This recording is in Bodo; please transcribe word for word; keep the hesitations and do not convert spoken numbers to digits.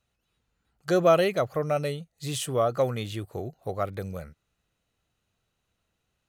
गोबारै गाबख्रावनानै जिसुआ गावनि जिउखौ हगारदोंमोन।